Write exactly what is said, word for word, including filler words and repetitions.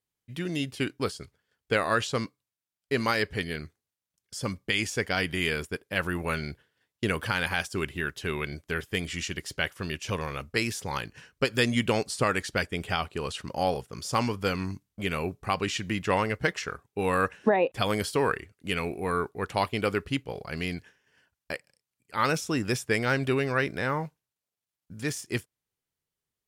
do need to listen. There are some, in my opinion, some basic ideas that everyone, you know, kind of has to adhere to. And there are things you should expect from your children on a baseline, but then you don't start expecting calculus from all of them. Some of them, you know, probably should be drawing a picture or right. telling a story, you know, or, or talking to other people. I mean, I, honestly, this thing I'm doing right now, this, if